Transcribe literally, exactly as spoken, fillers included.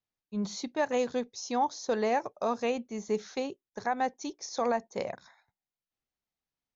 Une super-éruption solaire aurait des effets dramatiques sur la Terre.